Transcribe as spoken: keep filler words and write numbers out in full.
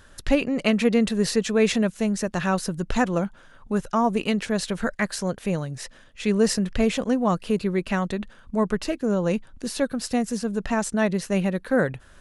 Peyton entered into the situation of things at the house of the peddler with all the interest of her excellent feelings. She listened patiently while Katie recounted, more particularly, the circumstances of the past night as they had occurred.